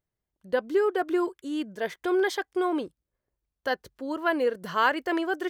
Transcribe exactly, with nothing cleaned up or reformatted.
W W E द्रष्टुं न शक्नोमि। तत् पूर्वनिर्धारितमिव दृश्यते।